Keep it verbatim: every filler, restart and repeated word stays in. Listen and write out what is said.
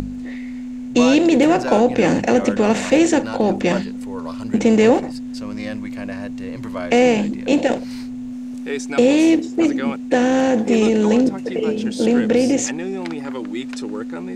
E me deu a cópia. Ela, tipo, ela fez a cópia. Entendeu? É, então... É verdade, lembrei, lembrei desse